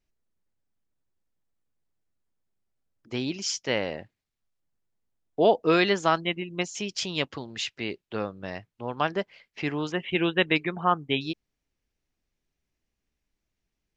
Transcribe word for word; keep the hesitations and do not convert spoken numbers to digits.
Değil işte. O öyle zannedilmesi için yapılmış bir dövme. Normalde Firuze Firuze Begüm Han değil.